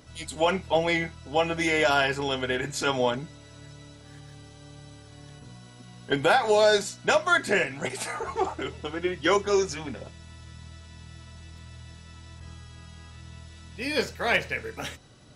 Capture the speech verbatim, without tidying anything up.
It's one. Only one of the A Is eliminated someone. And that was number ten, eliminated Yokozuna. Jesus Christ, everybody.